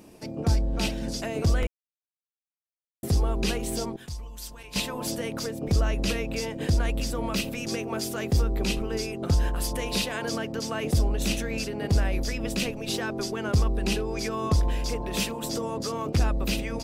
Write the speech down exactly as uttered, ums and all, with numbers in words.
Hey, lace them up, lace them. Blue suede shoes stay crispy like bacon. Nikes on my feet make my cipher complete. Uh, I stay shining like the lights on the street in the night. Revis take me shopping when I'm up in New York. Hit the shoe store, go and cop a few.